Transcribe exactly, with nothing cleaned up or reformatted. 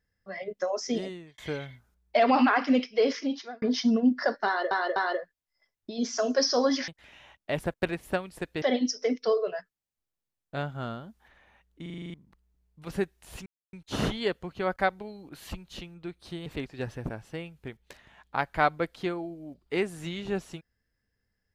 né? Então, assim, Eita. é uma máquina que definitivamente nunca para, para, para. E são pessoas Essa pressão de ser diferentes o tempo todo, né? Aham. E você sentia, porque eu acabo sentindo que, efeito de acertar sempre, acaba que eu exijo, assim,